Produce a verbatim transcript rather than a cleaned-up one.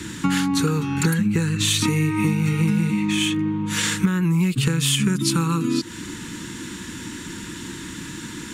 تو نگشتیش، من یه کشف تازه